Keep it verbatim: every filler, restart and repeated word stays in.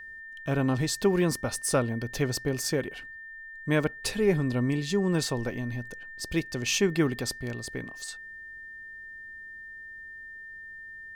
är en av historiens bäst säljande tv-spelserier. Med över trehundra miljoner sålda enheter, spritt över tjugo olika spel och spin-offs.